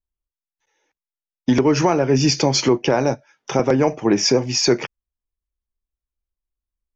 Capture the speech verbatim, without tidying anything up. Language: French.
Il rejoint la Résistance locale, travaillant pour les services secrets.